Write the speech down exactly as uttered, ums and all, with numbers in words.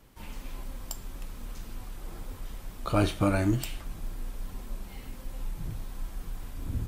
Kaç paraymış?